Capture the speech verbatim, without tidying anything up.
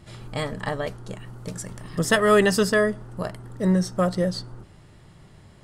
And I like, yeah, things like that. Was that really necessary? What? In this podcast?